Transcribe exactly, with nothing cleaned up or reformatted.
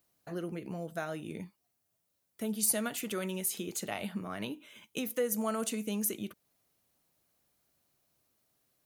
a little bit more value. Thank you so much for joining us here today, Hermione. If there's one or two things that you'd